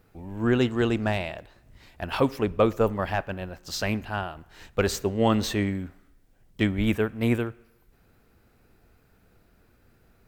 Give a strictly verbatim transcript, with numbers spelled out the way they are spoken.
really, really mad. And hopefully both of them are happening at the same time. But it's the ones who do either, neither.